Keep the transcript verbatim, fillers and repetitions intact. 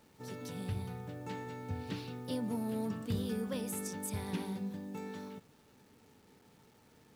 You can. It won't be wasted time.